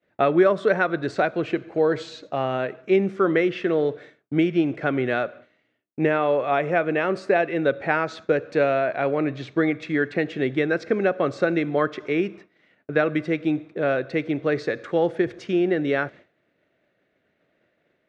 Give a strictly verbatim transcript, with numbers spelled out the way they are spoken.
Uh, we also have a discipleship course, uh, informational meeting coming up. Now, I have announced that in the past, but uh, I want to just bring it to your attention again. That's coming up on Sunday, March eighth. That'll be taking uh, taking place at twelve fifteen in the afternoon.